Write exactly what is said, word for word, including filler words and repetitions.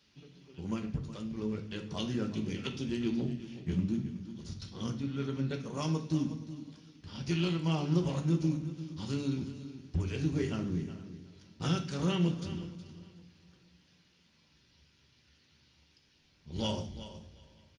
ബഹുമാനപ്പെട്ട തങ്ങളെ ഖാദിയാക്കി ബൈഅത്ത് ചെയ്യുന്നു. എന്ത് താജുൽ ഉലമയുടെ കറാമത്ത്. താജുൽ ഉലമ അന്ന് പറഞ്ഞത് അത് പുലരുകയാണ്. ആ കറാമത്ത് അല്ലാഹ്